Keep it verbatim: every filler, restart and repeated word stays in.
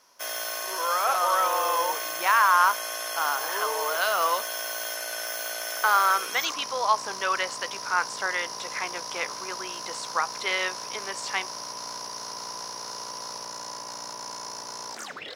Ruh-roh. Yeah. Uh, hello. Um, many people also noticed that DuPont started to kind of get really disruptive in this time